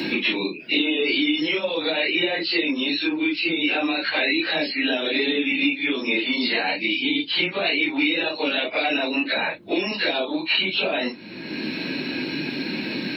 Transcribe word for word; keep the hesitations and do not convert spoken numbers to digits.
inyoka iyatshengisa ukuthi amakharikhasi labalele bilikyo ngelinjani ikhipha ibuyela khonaphana kumgabi umgabi ukhitshwa